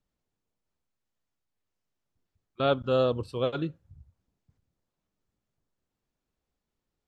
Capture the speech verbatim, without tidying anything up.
اللاعب ده برتغالي.